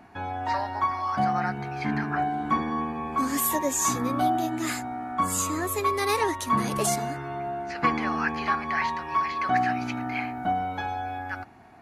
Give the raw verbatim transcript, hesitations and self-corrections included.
顔も嘲笑ってみせたわ。もうすぐ死ぬ人間が幸せになれるわけないでしょ。全てを諦めた瞳がひどく寂しくて